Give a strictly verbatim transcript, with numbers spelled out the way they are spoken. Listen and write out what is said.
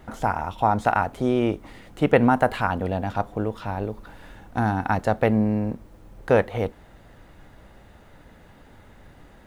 รักษาความสะอาดที่ที่เป็นมาตรฐานอยู่แล้วนะครับคุณลูกค้าลูกอาอาจจะเป็นเกิดเหตุ